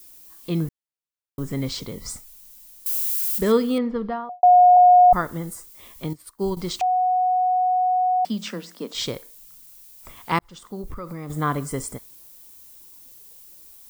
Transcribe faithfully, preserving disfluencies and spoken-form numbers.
in those initiatives. Billions of dollars apartments and school districts. Teachers get shit. After school programs not existent.